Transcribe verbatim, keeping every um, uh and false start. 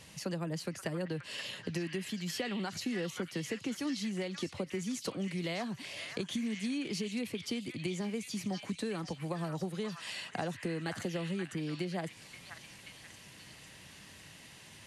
sur des relations extérieures de, de, de fiducial. On a reçu cette, cette question de Gisèle, qui est prothésiste ongulaire et qui nous dit « J'ai dû effectuer des investissements coûteux hein, pour pouvoir rouvrir alors que ma trésorerie était déjà